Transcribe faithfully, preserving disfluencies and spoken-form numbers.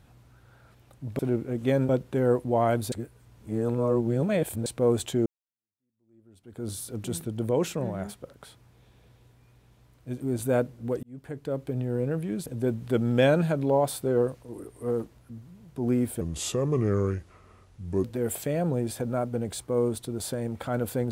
But again, but their wives, you know, we may have been exposed to believers because of just the devotional mm-hmm. aspects. Is, is that what you picked up in your interviews? That the men had lost their uh, belief in, in seminary, but their families had not been exposed to the same kind of things